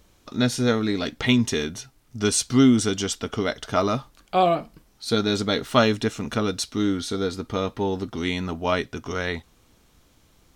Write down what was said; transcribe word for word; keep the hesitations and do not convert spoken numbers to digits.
necessarily like painted. The sprues are just the correct colour. Oh, right. So there's about five different coloured sprues. So there's the purple, the green, the white, the grey.